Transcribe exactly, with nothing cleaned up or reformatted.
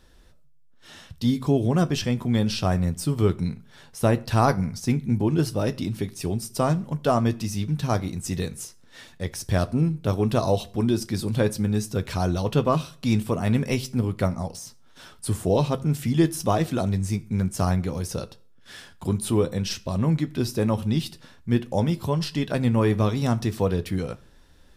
Die Corona-Beschränkungen scheinen zu wirken. Seit Tagen sinken bundesweit die Infektionszahlen und damit die sieben Tage Inzidenz. Experten, darunter auch Bundesgesundheitsminister Karl Lauterbach, gehen von einem echten Rückgang aus. Zuvor hatten viele Zweifel an den sinkenden Zahlen geäußert. Grund zur Entspannung gibt es dennoch nicht. Mit Omikron steht eine neue Variante vor der Tür.